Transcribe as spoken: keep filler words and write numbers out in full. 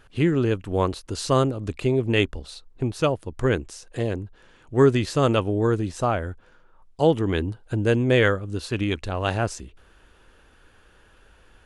Here lived once the son of the king of Naples, himself a prince, and, worthy son of a worthy sire, alderman and then mayor of the city of Tallahassee.